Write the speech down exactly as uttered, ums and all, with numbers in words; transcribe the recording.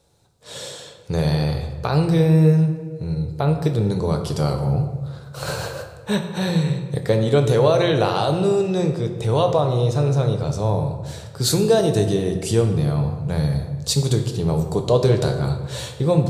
네, 빵근 음, 빵끝 웃는 것 같기도 하고 약간 이런 대화를 나누는 그 대화방이 상상이 가서 그 순간이 되게 귀엽네요. 네, 친구들끼리 막 웃고 떠들다가 이건